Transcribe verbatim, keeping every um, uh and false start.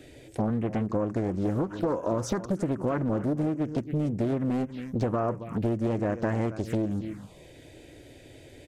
phone return call के जरिए हो, तो औसत कुछ रिकॉर्ड मौजूद है कि कितनी देर में जवाब दे दिया जाता है किसी